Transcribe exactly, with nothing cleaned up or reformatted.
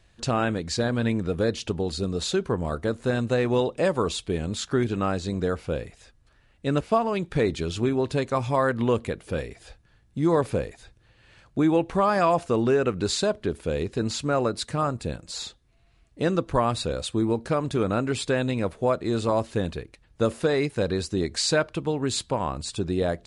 time examining the vegetables in the supermarket than they will ever spend scrutinizing their faith. In the following pages, we will take a hard look at faith, your faith. We will pry off the lid of deceptive faith and smell its contents. In the process, we will come to an understanding of what is authentic, the faith that is the acceptable response to the activity